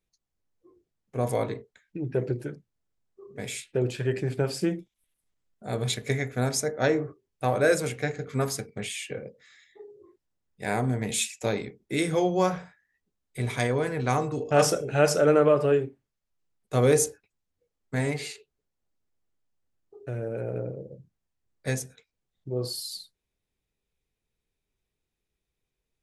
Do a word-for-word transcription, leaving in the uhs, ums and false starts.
برافو عليك. انت بت... ماشي. انت بتشككني في نفسي. أنا بشككك في نفسك، أيوه طبعا لازم أشككك في نفسك، مش يا عم ماشي. طيب إيه هو الحيوان اللي عنده هسأل أقوى؟ هسأل انا بقى طيب. طب اسأل. ماشي. آه... اسأل. بص.